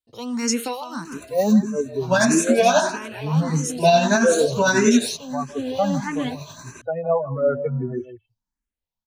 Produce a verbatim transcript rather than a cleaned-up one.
Bringen wir sie vor Ort. China-American relations.